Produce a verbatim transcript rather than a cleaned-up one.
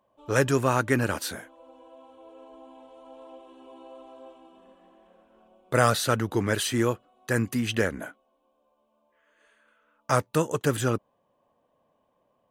Ledová generace. Prása du Commercio tentýž den. A to otevřel